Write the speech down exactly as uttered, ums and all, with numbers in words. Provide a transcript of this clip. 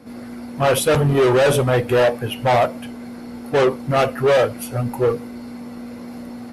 My seven-year resume gap is marked, quote, not drugs, unquote.